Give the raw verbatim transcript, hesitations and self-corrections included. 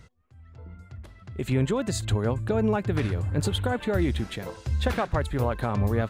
If you enjoyed this tutorial, go ahead and like the video and subscribe to our YouTube channel. Check out parts people dot com where we have